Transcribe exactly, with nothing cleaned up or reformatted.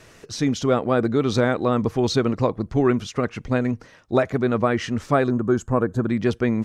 seems to outweigh the good, as I outlined before seven o'clock, with poor infrastructure planning, lack of innovation, failing to boost productivity, just being